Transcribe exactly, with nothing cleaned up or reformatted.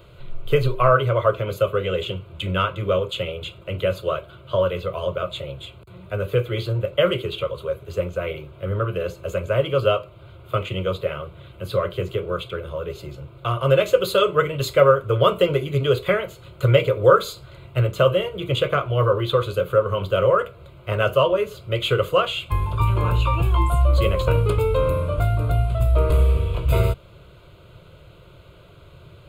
Kids who already have a hard time with self-regulation do not do well with change, and guess what? Holidays are all about change. And the fifth reason that every kid struggles with is anxiety. And remember this, as anxiety goes up, functioning goes down, and so our kids get worse during the holiday season. Uh, on the next episode, we're going to discover the one thing that you can do as parents to make it worse. And until then, you can check out more of our resources at forever homes dot org. And as always, make sure to flush and wash your hands. See you next time.